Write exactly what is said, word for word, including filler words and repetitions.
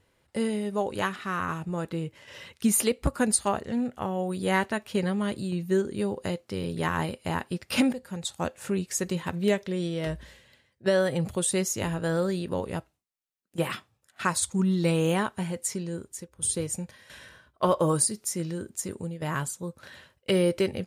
øh, hvor jeg har måtte give slip på kontrollen, og jer, der kender mig, I ved jo, at øh, jeg er et kæmpe kontrolfreak, så det har virkelig øh, været en proces, jeg har været i, hvor jeg ja, har skulle lære at have tillid til processen, og også tillid til universet. Øh, den